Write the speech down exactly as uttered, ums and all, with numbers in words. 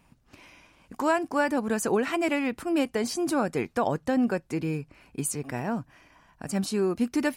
꾸안꾸와 더불어서 올 한 해를 풍미했던 신조어들 또 어떤 것들이 있을까요? 잠시 후 빅투더